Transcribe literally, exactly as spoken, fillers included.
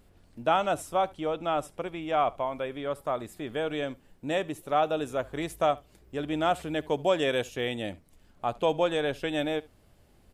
danas svaki od nas, prvi ja, pa onda i vi ostali svi, verujem, ne bi stradali za Hrista, jer bi našli neko bolje rješenje. A to bolje rješenje ne